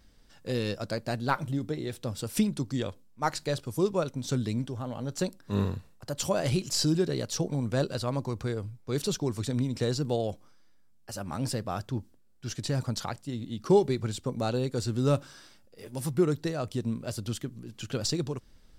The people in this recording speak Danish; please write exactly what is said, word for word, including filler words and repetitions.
Øh, og der, der er et langt liv bagefter, så fint, du giver maks gas på fodbolden, så længe du har nogle andre ting. Mm. Og der tror jeg helt tidligt, at jeg tog nogle valg, altså om at gå på, på efterskole, for eksempel niende klasse, hvor altså mange sagde bare, du, du skal til at have kontrakt i, i K B på det tidspunkt, var det ikke, og så videre. Hvorfor bliver du ikke der og giver den, altså du skal, du skal være sikker på det.